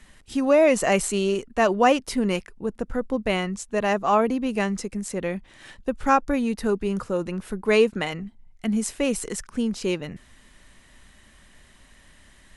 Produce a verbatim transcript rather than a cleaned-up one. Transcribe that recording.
He wears, I see, that white tunic with the purple bands that I have already begun to consider the proper utopian clothing for grave men, and his face is clean-shaven.